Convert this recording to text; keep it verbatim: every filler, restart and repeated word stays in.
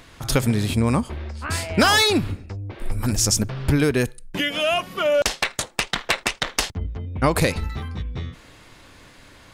Treffen die sich nur noch? Nein! Mann, ist das eine blöde... Giraffe! Okay.